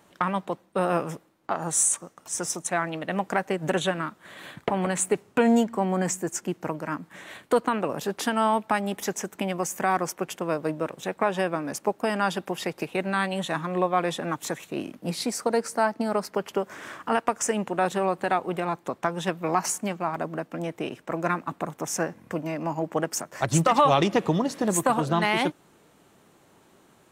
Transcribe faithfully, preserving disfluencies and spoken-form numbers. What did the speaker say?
ano, pod, se sociálními demokraty, držena komunisty, plní komunistický program. To tam bylo řečeno, paní předsedkyně Vostrá rozpočtového výboru řekla, že je velmi spokojená, že po všech těch jednáních, že handlovali, že napřed chtějí nižší schodek státního rozpočtu, ale pak se jim podařilo teda udělat to tak, že vlastně vláda bude plnit jejich program a proto se pod něj mohou podepsat. A tím teď chválíte komunisty, nebo to znám, ne, že...